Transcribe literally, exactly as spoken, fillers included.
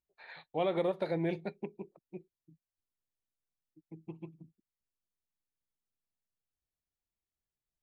ولا جربت اغني لها.